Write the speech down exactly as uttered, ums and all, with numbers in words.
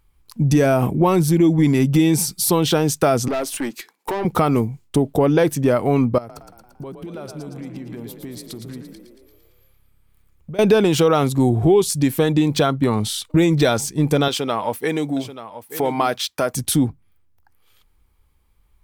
dia one zero win against Sunshine Stars last week come Kano to collect their own back, but pillars no gree give them space to breathe. Bendel Insurance go host defending champions Rangers International of Enugu for March thirty-second.